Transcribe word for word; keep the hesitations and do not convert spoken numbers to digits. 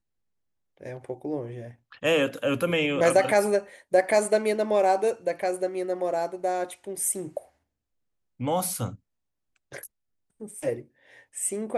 É um pouco longe, é. É, eu, eu também. eu- Mas da Agora, casa da, da casa da minha namorada, da casa da minha namorada dá tipo uns cinco. nossa, Sério. Cinco